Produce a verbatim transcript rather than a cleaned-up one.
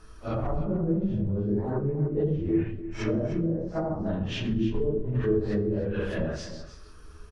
Observation was a coordinated issue, so that Scotland should be put into a state of defense.